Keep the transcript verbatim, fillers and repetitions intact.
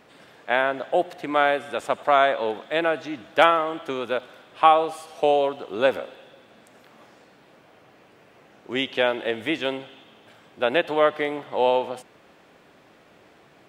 and optimize the supply of energy down to the household level. We can envision the networking of